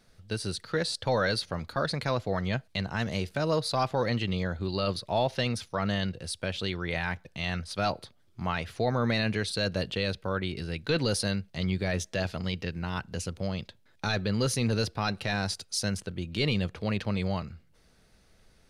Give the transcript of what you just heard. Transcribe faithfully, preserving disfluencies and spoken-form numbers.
This is Chris Torres from Carson, California, and I'm a fellow software engineer who loves all things front-end, especially React and Svelte. My former manager said that J S Party is a good listen, and you guys definitely did not disappoint. I've been listening to this podcast since the beginning of twenty twenty-one.